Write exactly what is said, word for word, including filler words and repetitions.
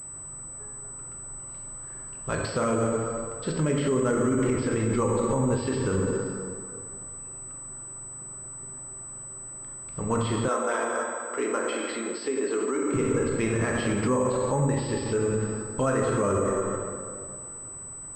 Like so, just to make sure no rootkits have been dropped on the system. And once you've done that, pretty much you can see there's a rootkit that's been actually dropped on this system by this rogue.